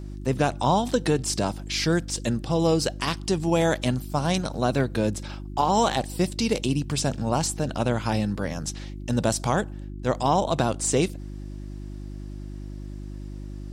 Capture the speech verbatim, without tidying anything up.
They've got all the good stuff, shirts and polos, activewear, and fine leather goods, all at fifty to eighty percent less than other high-end brands. And the best part? They're all about safe,